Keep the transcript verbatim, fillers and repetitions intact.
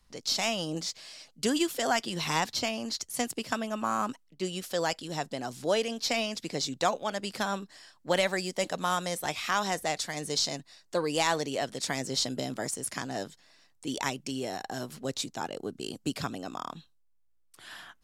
the change. Do you feel like you have changed since becoming a mom? Do you feel like you have been avoiding change because you don't want to become whatever you think a mom is? Like, how has that transition, the reality of the transition been versus kind of the idea of what you thought it would be, becoming a mom?